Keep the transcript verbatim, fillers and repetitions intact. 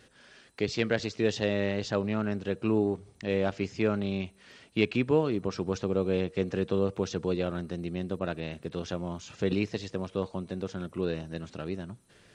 que siempre ha existido ese, esa unión entre club, eh, afición y, y equipo, y por supuesto creo que, que entre todos pues se puede llegar a un entendimiento para que, que todos seamos felices y estemos todos contentos en el club de, de nuestra vida, ¿no?